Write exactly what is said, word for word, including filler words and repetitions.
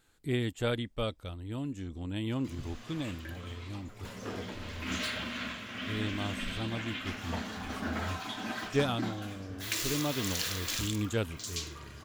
えー、チャーリー・パーカーのよんじゅうごねんよんじゅうろくねんの、えー、よんきょくとなりました。えー、まあ凄まじい曲ですね。で、あのー、それまでの、えー、スイングジャズ、えー